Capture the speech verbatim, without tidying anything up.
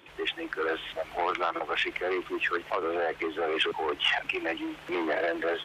és nélkül ez nem hozná meg a sikerét, úgyhogy az az elképzelés, hogy kimegyünk minden rendezvény